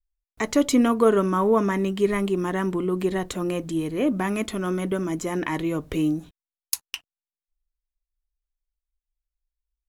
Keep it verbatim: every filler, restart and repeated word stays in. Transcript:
Atoti nogoro maua manigi rangi marambulu gi ratong' e diere, bang'e to nomedo majan ariyo piny.